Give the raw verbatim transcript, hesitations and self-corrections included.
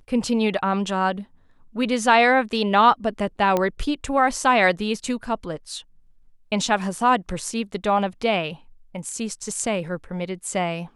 continued Amjad, we desire of thee naught but that thou repeat to our sire these two couplets. And Shahrazad perceived the dawn of day, and ceased to say her permitted say.